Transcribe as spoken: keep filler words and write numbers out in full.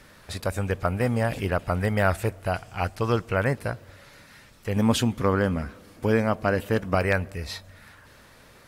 situación de pandemia y la pandemia afecta a todo el planeta, tenemos un problema. Pueden aparecer variantes.